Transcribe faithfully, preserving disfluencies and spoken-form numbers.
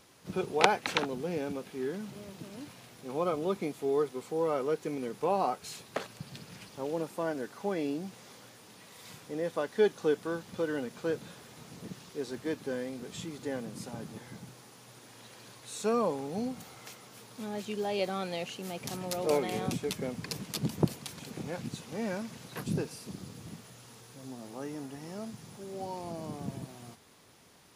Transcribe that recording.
put wax on the limb up here. Mm-hmm. And what I'm looking for is, before I let them in their box, I want to find their queen. And if I could clip her, put her in a clip is a good thing, but she's down inside there. So, well, as you lay it on there, she may come rolling oh, yeah, out. She'll come. She'll come out. So now, watch this. I'm going to lay him down. One.